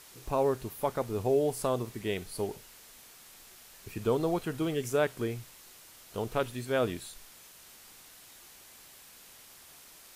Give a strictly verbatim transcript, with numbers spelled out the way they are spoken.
power to fuck up the whole sound of the game. So if you don't know what you're doing exactly, don't touch these values.